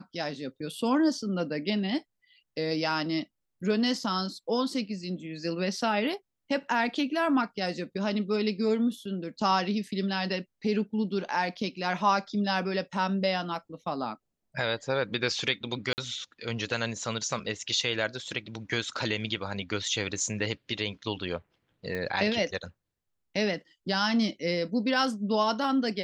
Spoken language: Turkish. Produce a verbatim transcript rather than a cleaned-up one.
makyaj yapıyor. Sonrasında da gene e, yani Rönesans, on sekizinci yüzyıl vesaire hep erkekler makyaj yapıyor. Hani böyle görmüşsündür tarihi filmlerde, perukludur erkekler, hakimler böyle pembe yanaklı falan. Evet evet, bir de sürekli bu göz, önceden hani sanırsam eski şeylerde sürekli bu göz kalemi gibi hani göz çevresinde hep bir renkli oluyor e, erkeklerin. Evet. Evet, yani e, bu biraz doğadan da